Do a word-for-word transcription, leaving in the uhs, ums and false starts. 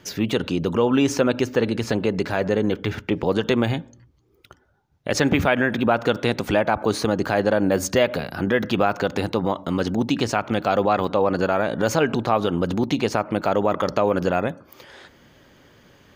Future की। तो globally इस समय किस तरीके के संकेत दिखाई दे रहे हैं? निफ्टी फिफ्टी पॉजिटिव में है। S and P five hundred की बात करते हैं तो फ्लैट आपको इस समय दिखाई दे रहा है। नेस्डैक हंड्रेड की बात करते हैं तो मजबूती के साथ में कारोबार होता हुआ नजर आ रहा है। रसल टू थाउजेंड मजबूती के साथ में कारोबार करता हुआ नजर आ रहा है।